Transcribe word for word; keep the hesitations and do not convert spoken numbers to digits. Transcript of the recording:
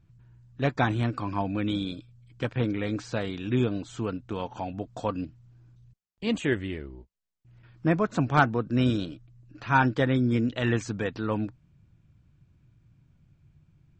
และการเรียนของเฮามื้อนี้จะเพ่งเล็งใส่เรื่องส่วนตัวของบุคคล Interview ในบทสัมภาษณ์บทนี้ท่านจะได้ยิน Elizabeth ลม